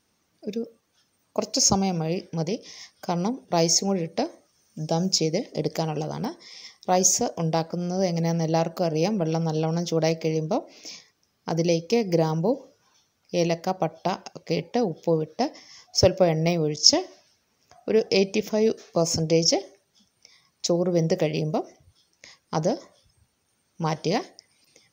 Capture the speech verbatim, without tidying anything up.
ഒരു കുറച്ച് സമയം മതി, കാരണം റൈസും കൂടി ഇട്ട് ദം ചെയ്ത് എടുക്കാനുള്ളതാണ്. റൈസ് ഉണ്ടാക്കുന്നത് എങ്ങനെയാണെന്ന് എല്ലാവർക്കും അറിയാം. വെള്ളം നല്ലോണം ചൂടായി കഴിയുമ്പോൾ അതിലേക്ക് ഗ്രാമ്പൂ, ഏലക്ക, പട്ട ഒക്കെ ഇട്ട് ഉപ്പും ഇട്ട് സ്വല്പം എണ്ണയും ഒഴിച്ച് ഒരു എയ്റ്റി ഫൈവ് പെർസെൻറ്റേജ് ചോറ് വെന്ത് കഴിയുമ്പോൾ അത് മാറ്റുക.